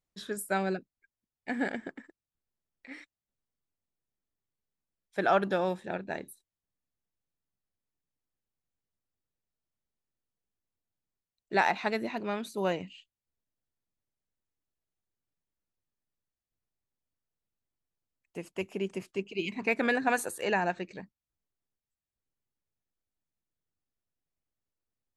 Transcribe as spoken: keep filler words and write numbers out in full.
مش في السما لا. في الارض، اه في الارض عادي. لا الحاجة دي حجمها مش صغير. تفتكري تفتكري احنا كده كملنا خمس اسئلة على فكرة.